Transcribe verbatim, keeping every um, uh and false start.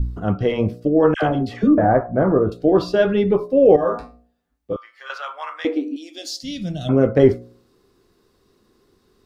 I'm paying four ninety-two back. Remember, it was four seventy before, but because I want to make it even Steven, I'm going to pay